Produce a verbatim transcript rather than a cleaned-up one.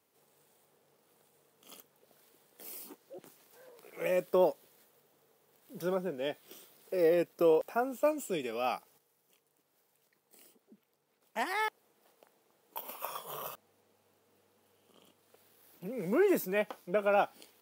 えーっとすいませんね。えーっと炭酸水ではあー無理ですね。だから